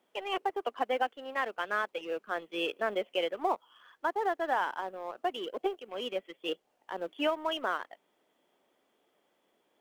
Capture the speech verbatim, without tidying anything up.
やっぱりちょっと風が気になるかなっていう感じなんですけれども、まあ、ただただ、あの、やっぱりお天気もいいですし、あの、気温も今、